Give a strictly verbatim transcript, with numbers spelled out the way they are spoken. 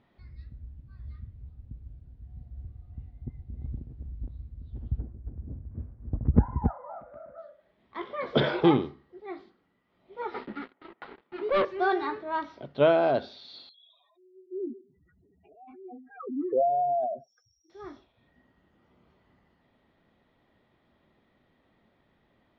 Atrás. Atrás.